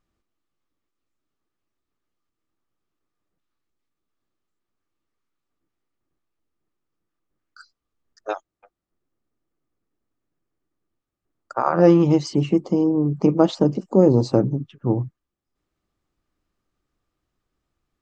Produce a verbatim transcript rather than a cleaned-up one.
Cara, em Recife tem, tem bastante coisa, sabe? Tipo,